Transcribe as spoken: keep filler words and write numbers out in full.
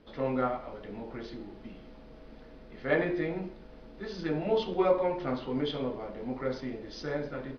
stronger our democracy will be. If anything, this is a most welcome transformation of our democracy in the sense that it